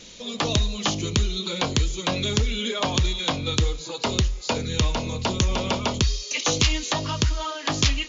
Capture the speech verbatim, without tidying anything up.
Kalmış gönülde, gözümde hülya, dilinde dört satır seni anlatır. Geçtiğim sokaklar seni